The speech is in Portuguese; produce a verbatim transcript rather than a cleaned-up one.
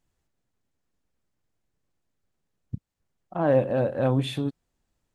Ah, é, é, é o estilo.